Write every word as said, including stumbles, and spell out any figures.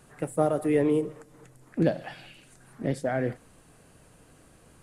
كفارة يمين؟ لا، ليس عليه.